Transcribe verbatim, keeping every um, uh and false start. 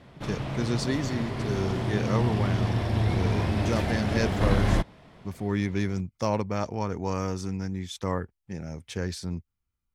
Because it's easy to get overwhelmed, to jump in head first before you've even thought about what it was, and then you start, you know, chasing